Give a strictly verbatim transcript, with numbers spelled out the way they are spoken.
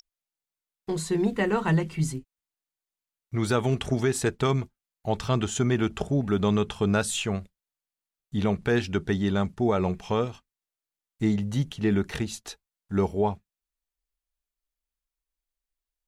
On se mit alors à l'accuser. Nous avons trouvé cet homme en train de semer le trouble dans notre nation. Il empêche de payer l'impôt à l'empereur et il dit qu'il est le Christ, le roi.